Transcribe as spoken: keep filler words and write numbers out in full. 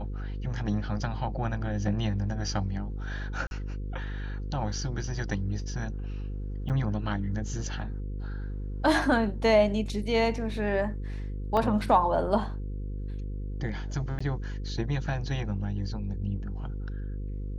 用他的银行账号过那个人脸的那个扫描，那我是不是就等于是拥有了马云的资产？对，你直接就是活成爽文了。对啊，这不就随便犯罪了吗？有这种能力的话。